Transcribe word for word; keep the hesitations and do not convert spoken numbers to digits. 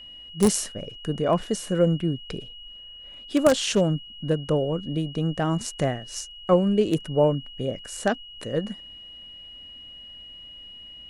this way to the officer on duty. He was shown the door leading downstairs, only it won't be accepted.